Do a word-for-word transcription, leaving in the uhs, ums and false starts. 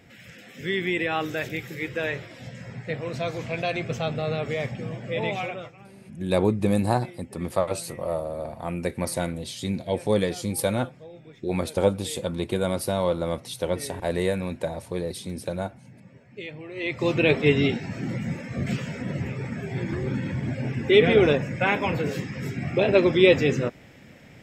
भी भी रियाल का हिक कीता है ते हुण साकू ठंडा नहीं पसंद आंदा पिया क्यों لابد منها. انت ما ينفعش تبقى عندك مثلا عشرين او فوق ال عشرين سنة وما اشتغلتش قبل كده مثلا، ولا ما بتشتغلش حاليا وانت فوق ال عشرين سنة. ايه هون ايه قدرت है जी ये भी उड़ा है कौन सा मैं तो को भी अच्छे सा